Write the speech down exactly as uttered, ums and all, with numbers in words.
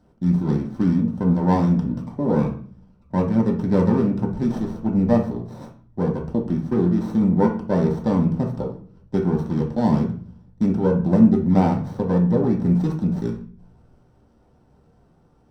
easily freed from the rind and core, are gathered together in capacious wooden vessels, where the pulpy fruit is soon worked by a stone pestle, vigorously applied, into a blended mass of a doughy consistency.